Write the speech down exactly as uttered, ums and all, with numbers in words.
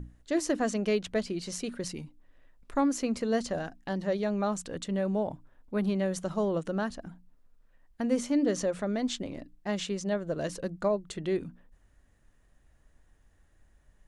Joseph has engaged Betty to secrecy, promising to let her and her young master to know more when he knows the whole of the matter. And this hinders her from mentioning it, as she is nevertheless agog to do.